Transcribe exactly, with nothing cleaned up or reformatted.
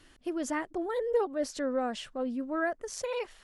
He was at the window, Mister Rush, while you were at the safe.